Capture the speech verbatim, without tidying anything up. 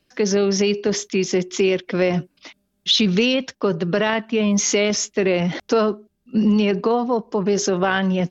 zavzetosti za cerkve, živeti kot bratje in sestre, to njegovo povezovanje,